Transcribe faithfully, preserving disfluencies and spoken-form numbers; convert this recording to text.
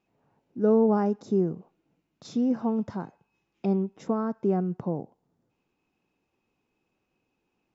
Loh Wai Kiew Chee Hong Tat and Chua Thian Poh